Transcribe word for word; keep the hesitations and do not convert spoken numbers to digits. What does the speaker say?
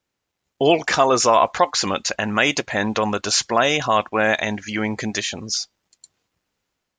All colors are approximate and may depend on the display hardware and viewing conditions.